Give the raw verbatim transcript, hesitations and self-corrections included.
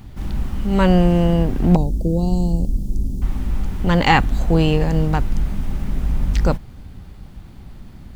มันบอกกูว่ามันแอบคุยกันแบบ